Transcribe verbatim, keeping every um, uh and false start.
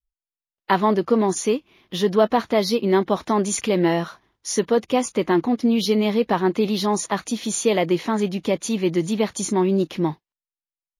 Avant de commencer, je dois partager une importante disclaimer. Ce podcast est un contenu généré par intelligence artificielle à des fins éducatives et de divertissement uniquement.